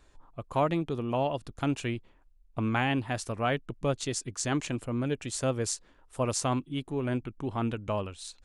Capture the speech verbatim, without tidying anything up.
According to the law of the country, a man has the right to purchase exemption from military service for a sum equivalent to two hundred dollars.